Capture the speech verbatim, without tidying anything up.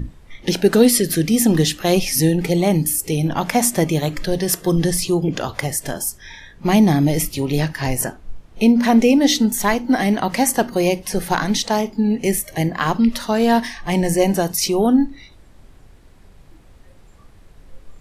Ich begrüße zu diesem Gespräch Sönke Lenz, den Orchesterdirektor des Bundesjugendorchesters. Mein Name ist Julia Kaiser. In pandemischen Zeiten ein Orchesterprojekt zu veranstalten, ist ein Abenteuer, eine Sensation.